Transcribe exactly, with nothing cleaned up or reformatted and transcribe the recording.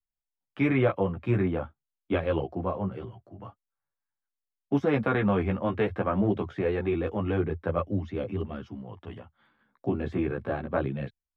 Kirja on kirja ja elokuva on elokuva. Usein tarinoihin on tehtävä muutoksia ja niille on löydettävä uusia ilmaisumuotoja, kun ne siirretään välineestä